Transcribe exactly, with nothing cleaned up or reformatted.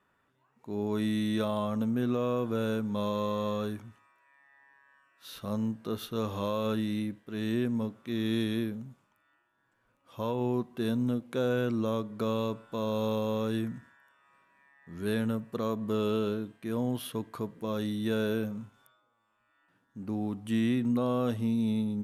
ਕੋਈ ਆਣ ਮਿਲਾਵੈ ਮਾਇ, ਸੰਤ ਸਹਾਈ ਪ੍ਰੇਮ ਕੇ, ਹਉ ਤਿਨ ਕੈ ਲਾਗਾ ਪਾਇ। ਵਿਣ ਪ੍ਰਭ ਕਿਉ ਸੁਖ ਪਾਈਐ, ਦੂਜੀ ਨਾਹੀ